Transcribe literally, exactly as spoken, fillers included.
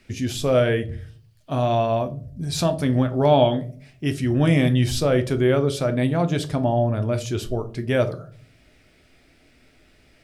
You say uh, something went wrong. If you win, you say to the other side, now y'all just come on and let's just work together.